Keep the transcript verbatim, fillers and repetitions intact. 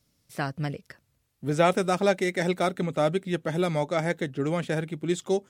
साद मलिक। वज़ारत दाखिला के एक अहलकार के मुताबिक ये पहला मौका है कि जुड़वां शहर की पुलिस को